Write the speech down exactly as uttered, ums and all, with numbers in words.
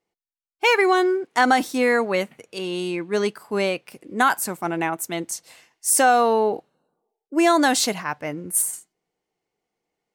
Hey everyone, Emma here with a really quick, not so fun announcement. So, we all know shit happens.